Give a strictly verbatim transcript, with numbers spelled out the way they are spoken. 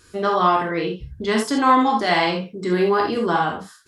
the lottery, just a normal day, doing what you love.